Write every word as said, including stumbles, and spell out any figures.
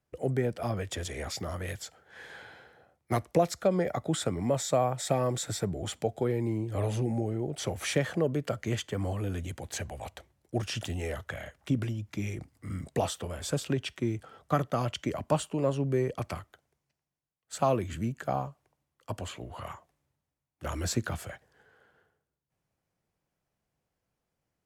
Oběd a večeři, jasná věc. Nad plackami a kusem masa sám se sebou spokojený rozumuju, co všechno by tak ještě mohli lidi potřebovat. Určitě nějaké kyblíky, plastové sesličky, kartáčky a pastu na zuby a tak. Sálik žvíká a poslouchá. Dáme si kafe.